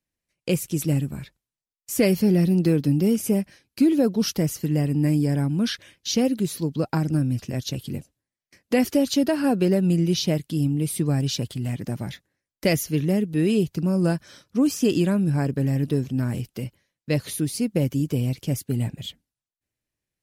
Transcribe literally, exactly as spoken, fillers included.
eskizləri var. Səhifələrin dördündə isə gül və quş təsvirlərindən yaranmış şərq üslublu ornamentlər çəkilib. Dəftərçədə ha belə milli şərq geyimli süvari şəkilləri də var. Təsvirlər böyük ehtimalla Rusiya-İran müharibələri dövrünə aiddir və xüsusi bədii dəyər kəsb eləmir.